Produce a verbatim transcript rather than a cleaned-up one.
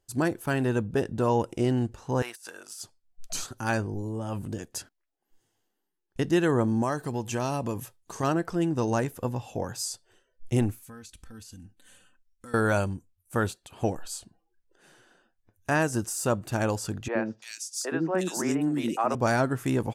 Might find it a bit dull in places. I loved it. It did a remarkable job of chronicling the life of a horse in first person, or um, first horse. As its subtitle suggests, it is like reading the autobiography of a